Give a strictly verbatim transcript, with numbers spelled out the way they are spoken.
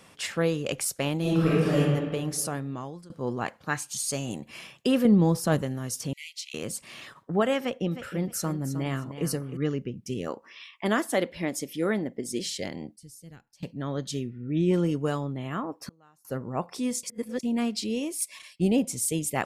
tree expanding quickly and then being so moldable like plasticine, even more so than those teenage years, whatever imprints on them now is a really big deal. And I say to parents, if you're in the position to set up technology really well now to last the rockiest of the teenage years, you need to seize that